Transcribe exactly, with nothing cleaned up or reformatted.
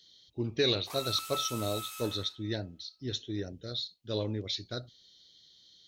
Conté les dades personals dels estudiants i estudiantes de la universitat.